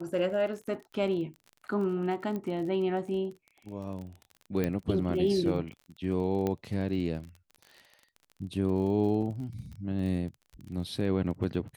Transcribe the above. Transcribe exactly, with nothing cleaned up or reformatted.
gustaría saber usted qué haría con una cantidad de dinero así Wow. Bueno, pues increíble. Marisol, ¿yo qué haría? Yo, mm, me- no sé, bueno, pues yo